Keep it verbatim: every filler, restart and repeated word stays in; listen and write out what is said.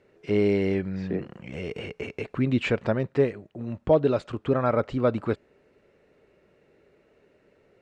E, sì. e, e, e quindi certamente un po' della struttura narrativa di questo